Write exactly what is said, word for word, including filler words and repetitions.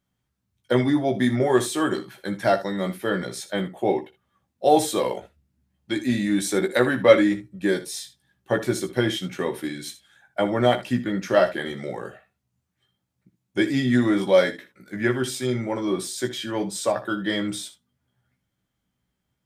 and we will be more assertive in tackling unfairness, end quote. Also, the E U said everybody gets participation trophies, and we're not keeping track anymore. The E U is like, have you ever seen one of those six-year-old soccer games?